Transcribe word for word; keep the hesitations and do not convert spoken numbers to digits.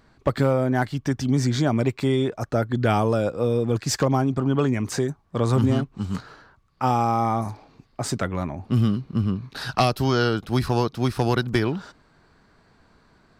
Pak uh, nějaký ty týmy z Jižní Ameriky a tak dále. Uh, velký zklamání pro mě byli Němci, rozhodně. Mm-hmm. A asi takhle, no. Mm-hmm. A tvůj, tvůj, favor, tvůj favorit byl?